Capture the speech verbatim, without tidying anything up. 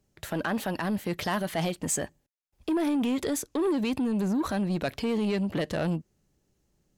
Von Anfang an für klare Verhältnisse. Immerhin gilt es, ungewesenen Besuchern wie Bakterien, Blättern,